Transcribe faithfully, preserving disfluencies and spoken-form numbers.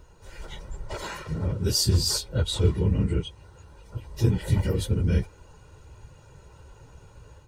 Uh, this is episode one hundred. I didn't think I was going to make